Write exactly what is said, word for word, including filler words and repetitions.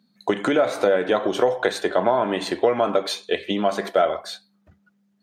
Kuid külastajaid jagus rohkesti ka maamessi kolmandaks ehk viimaseks päevaks.